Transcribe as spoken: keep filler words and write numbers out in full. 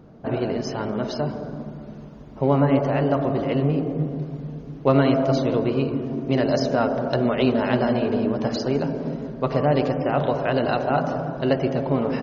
به الإنسان نفسه هو ما يتعلق بالعلم وما يتصل به من الأسباب المعينة على نيله وتحصيله، وكذلك التعرف على الآفات التي تكون